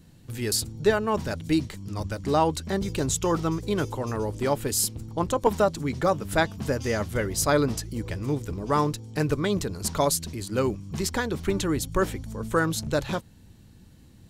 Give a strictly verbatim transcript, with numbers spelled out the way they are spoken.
Obvious. They are not that big, not that loud, and you can store them in a corner of the office. On top of that, we got the fact that they are very silent, you can move them around, and the maintenance cost is low. This kind of printer is perfect for firms that have